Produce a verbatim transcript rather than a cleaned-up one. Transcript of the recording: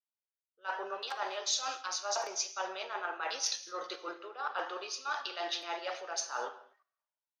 L'economia de Nelson es basa principalment en el marisc, l'horticultura, el turisme i l'enginyeria forestal.